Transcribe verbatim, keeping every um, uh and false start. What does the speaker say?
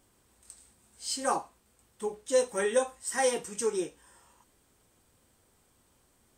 실업, 독재 권력 사회 부조리,